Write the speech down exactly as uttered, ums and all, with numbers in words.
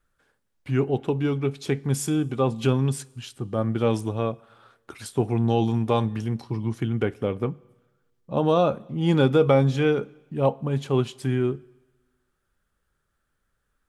Bir otobiyografi çekmesi biraz canımı sıkmıştı. Ben biraz daha Christopher Nolan'dan bilim kurgu film beklerdim. Ama yine de bence yapmaya çalıştığı